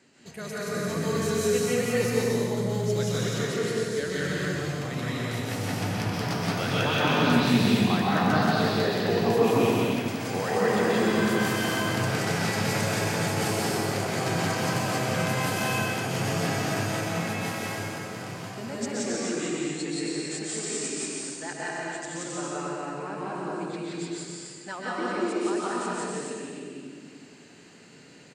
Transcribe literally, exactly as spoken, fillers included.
Now,